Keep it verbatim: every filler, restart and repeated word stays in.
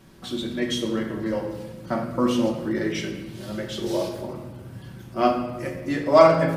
It makes the rig a real kind of personal creation, and it makes it a lot of fun. Uh, it, it, a lot of